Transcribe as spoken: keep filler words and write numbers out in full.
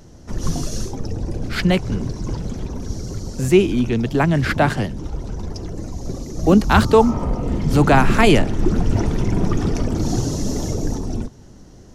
Schnecken, Seeigel mit langen Stacheln und, Achtung, sogar Haie.